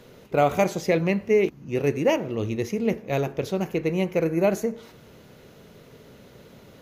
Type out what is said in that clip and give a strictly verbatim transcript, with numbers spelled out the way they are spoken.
trabajar socialmente y retirarlos y decirles a las personas que tenían que retirarse